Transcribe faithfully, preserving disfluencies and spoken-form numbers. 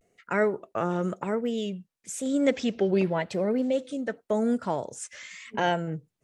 Are um, are we seeing the people we want to? Are we making the phone calls? Um,